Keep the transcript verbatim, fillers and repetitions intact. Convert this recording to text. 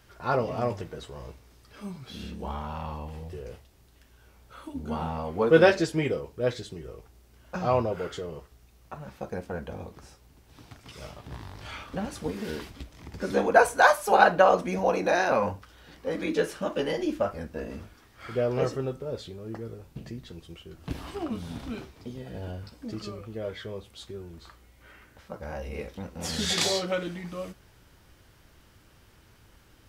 I don't. I don't think that's wrong. Oh, shit. Wow. Yeah. Oh, wow. What but that's just me though. That's just me though. Oh. I don't know about y'all. I'm not fucking in front of dogs. No, that's weird. Cause that's that's why dogs be horny now. They be just humping any fucking thing. You gotta learn that's, from the best, you know. You gotta teach them some shit. Oh, yeah. Teach them. You gotta show them some skills. Fuck out of here. Teach your dog how to do dog.